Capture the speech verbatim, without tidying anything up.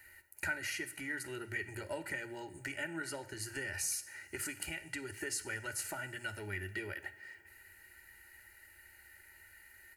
kind of shift gears a little bit and go, okay, well, the end result is this. If we can't do it this way, let's find another way to do it.